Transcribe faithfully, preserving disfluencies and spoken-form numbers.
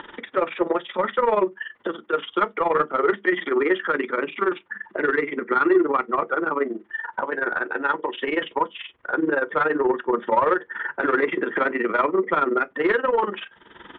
It's not so much, first of all, they've, they've stripped all their powers, basically waste county councillors in relation to planning and whatnot, and having having a, an ample say as much in the planning rules going forward in relation to the county development plan. That they are the ones